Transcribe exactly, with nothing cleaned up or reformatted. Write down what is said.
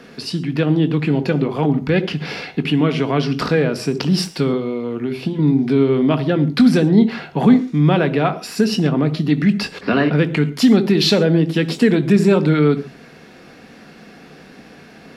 aussi du dernier documentaire de Raoul Peck. Et puis moi, je rajouterai à cette liste euh, le film de Mariam Touzani, Rue Malaga. C'est Cinérama qui débute avec Timothée Chalamet qui a quitté le désert de